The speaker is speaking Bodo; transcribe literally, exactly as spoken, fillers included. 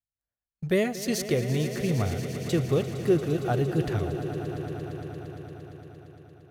बे चीजकेकनि क्रिमआ जोबोद गोगो आरो गोथाव।